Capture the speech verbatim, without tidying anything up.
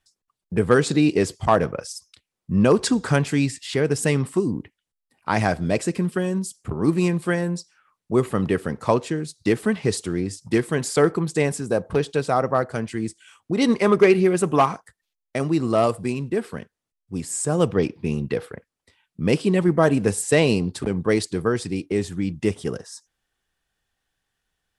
Diversity is part of us. No two countries share the same food. I have Mexican friends, Peruvian friends. We're from different cultures, different histories, different circumstances that pushed us out of our countries. We didn't immigrate here as a block, and we love being different. We celebrate being different. Making everybody the same to embrace diversity is ridiculous.